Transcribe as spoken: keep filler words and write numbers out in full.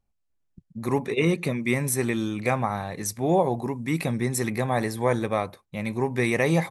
جروب A كان بينزل الجامعة اسبوع، وجروب B كان بينزل الجامعة الاسبوع اللي بعده، يعني جروب يريح